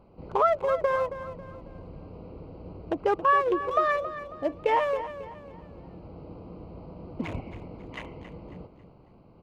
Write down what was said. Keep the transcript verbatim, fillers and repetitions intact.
Come on, Toto. Let's go party. Come on. Let's go.